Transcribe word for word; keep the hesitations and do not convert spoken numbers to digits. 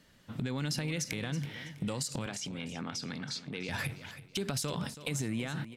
de Buenos Aires, que eran dos horas y media más o menos de viaje. ¿Qué pasó ese día